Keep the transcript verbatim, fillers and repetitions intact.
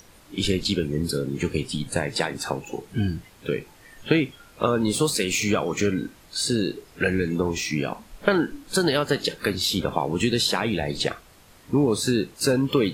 一些基本原则，你就可以自己在家里操作。嗯，对，所以呃，你说谁需要？我觉得是人人都需要。但真的要再讲更细的话，我觉得狭义来讲，如果是针对